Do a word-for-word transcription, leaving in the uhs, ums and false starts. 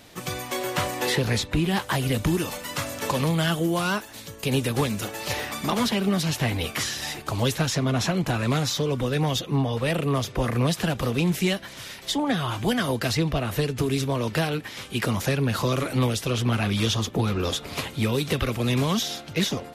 Se respira aire puro, con un agua que ni te cuento. Vamos a irnos hasta Enix. Como esta Semana Santa, además, solo podemos movernos por nuestra provincia, es una buena ocasión para hacer turismo local y conocer mejor nuestros maravillosos pueblos. Y hoy te proponemos eso,